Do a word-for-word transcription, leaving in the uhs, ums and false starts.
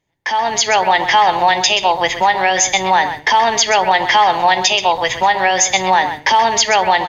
Columns row one column one table with one rows and one. Columns row one column one table with one rows and one. Columns row one